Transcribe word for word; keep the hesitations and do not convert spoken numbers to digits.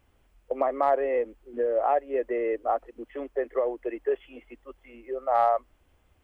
o mai mare arie de atribuțiuni pentru autorități și instituții în a